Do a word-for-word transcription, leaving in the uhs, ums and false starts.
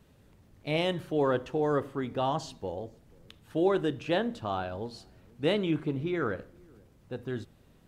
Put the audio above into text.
and for a Torah-free gospel for the Gentiles, then you can hear it, that there's